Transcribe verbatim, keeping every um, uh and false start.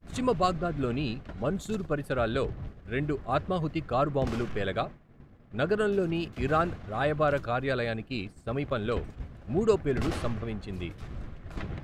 పశ్చిమ బాగ్దాద్లోని మన్సూర్ పరిసరాల్లో రెండు ఆత్మాహుతి కారు బాంబులు పేలగా, నగరంలోని ఇరాన్ రాయబార కార్యాలయానికి సమీపంలో మూడో పేలుడు సంభవించింది.